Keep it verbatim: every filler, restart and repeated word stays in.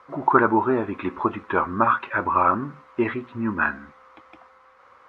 beaucoup collaboré avec les producteurs Mark Abraham, Eric Newman.